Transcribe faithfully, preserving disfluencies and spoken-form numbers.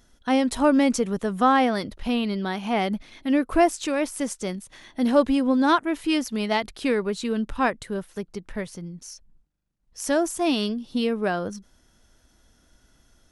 I am tormented with a violent pain in my head, and request your assistance, and hope you will not refuse me that cure which you impart to afflicted persons." So saying, he arose.